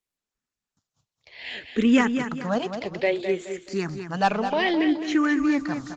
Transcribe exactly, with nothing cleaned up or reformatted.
Приятно поговорить, когда есть с кем, но нормальным человеком.